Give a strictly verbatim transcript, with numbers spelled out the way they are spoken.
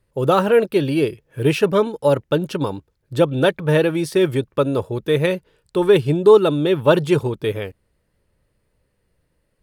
उदाहरण के लिए, ऋषभम और पंचमम जब नटभैरवी से व्युत्पन्न होते हैं तो वे हिन्दोलम में वर्ज्य होते हैं।